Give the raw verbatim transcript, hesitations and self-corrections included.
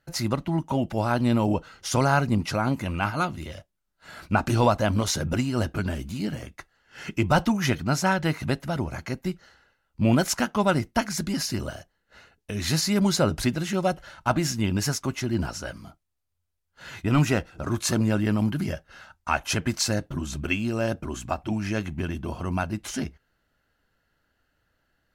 si vrtulkou poháněnou solárním článkem na hlavě, na pihovatém nose brýle plné dírek i batůžek na zádech ve tvaru rakety mu nadskakovali tak zběsile, že si je musel přidržovat, aby z něj neseskočili na zem. Jenomže ruce měl jenom dvě a čepice plus brýle plus batůžek byly dohromady tři.